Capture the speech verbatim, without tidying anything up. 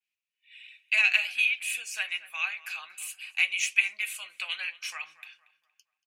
Er erhielt für seinen Wahlkampf eine Spende von Donald Trump.